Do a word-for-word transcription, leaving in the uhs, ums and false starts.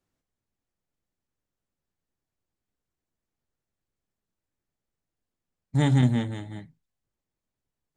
हम्म हम्म हम्म हम्म हम्म।